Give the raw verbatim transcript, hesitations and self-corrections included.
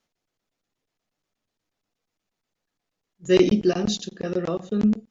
They eat lunch together often.